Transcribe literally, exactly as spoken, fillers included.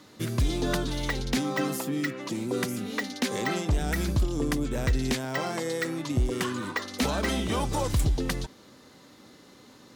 Nigga sweet thing. Any nyami ko daddy how I every day. Wami yoko.